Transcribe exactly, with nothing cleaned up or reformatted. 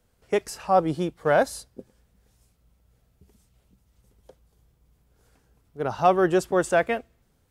Hicks Hobby Heat Press. I'm going to hover just for a second